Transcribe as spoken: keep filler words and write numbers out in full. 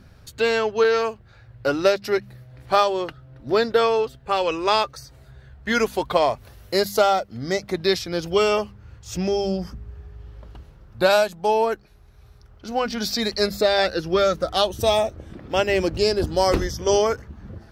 steering wheel, electric, power windows, power locks. Beautiful car. Inside, mint condition as well. Smooth dashboard. Just want you to see the inside as well as the outside. My name again is Maurice Lord.